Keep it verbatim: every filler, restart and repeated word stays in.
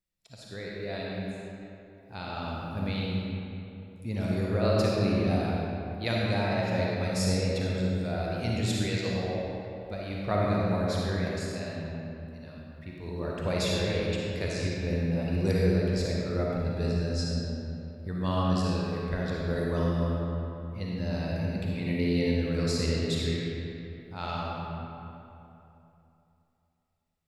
That's great. Yeah, you've, um, I mean, you know, you're a relatively uh, young guy, if I might say, in terms of uh, the industry as a whole, but you've probably got more experience than, you know, people who are twice your age because you've been, uh, you literally, like you said, grew up in the business, and your mom is a, your parents are very well known in the, in the community and in the real estate industry. Um,